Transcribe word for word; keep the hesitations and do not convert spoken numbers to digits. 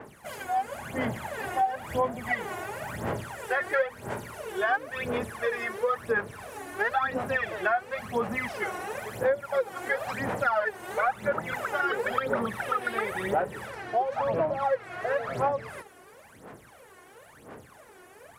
From the wheel. Second, landing is very important. When I say landing position, everybody look at this side, back at this side, hold on sides and out.